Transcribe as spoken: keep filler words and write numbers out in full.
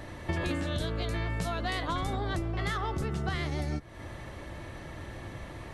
He's looking for that home, and I hope he finds.